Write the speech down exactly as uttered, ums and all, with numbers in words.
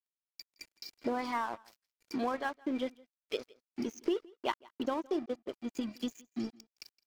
So I have more dots than just bis. Biscuit? Yeah, we don't say biscuit, we say biscuit.